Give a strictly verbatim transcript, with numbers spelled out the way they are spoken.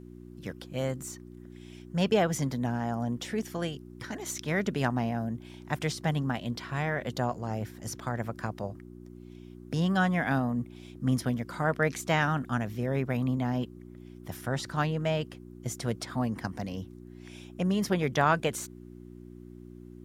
your kids. Maybe I was in denial and truthfully kind of scared to be on my own after spending my entire adult life as part of a couple. Being on your own means when your car breaks down on a very rainy night, the first call you make is to a towing company. It means when your dog gets